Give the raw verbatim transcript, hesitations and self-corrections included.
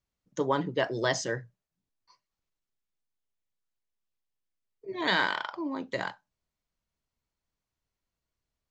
the one who got lesser. Nah, I don't like that.